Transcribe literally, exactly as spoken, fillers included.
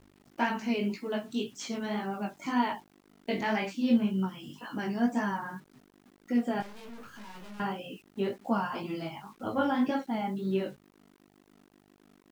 ตาม trend ธุรกิจใช่ไหมว่าแบบถ้าเป็นอะไรที่ใหม่ๆค่ะมันก็จะก็จะเรียกลูกค้าได้เยอะกว่าอยู่แล้วแล้วก็ร้านกาแฟมีเยอะ